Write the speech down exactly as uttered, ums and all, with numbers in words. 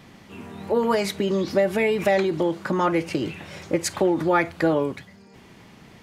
Always been a very valuable commodity. It's called white gold.